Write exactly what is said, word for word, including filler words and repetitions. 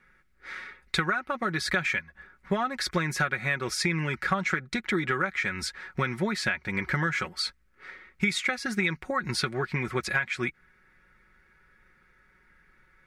To wrap up our discussion, Juan explains how to handle seemingly contradictory directions when voice acting in commercials. He stresses the importance of working with what's actually